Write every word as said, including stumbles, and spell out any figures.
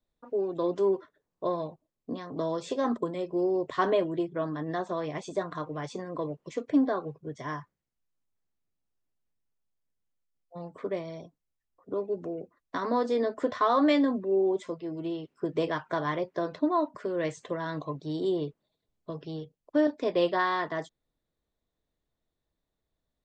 하고 너도 어 그냥 너 시간 보내고 밤에 우리 그럼 만나서 야시장 가고 맛있는 거 먹고 쇼핑도 하고 그러자. 어 그래. 그러고 뭐 나머지는 그다음에는 뭐 저기 우리 그 내가 아까 말했던 토마호크 레스토랑 거기 거기 코요테 내가 나중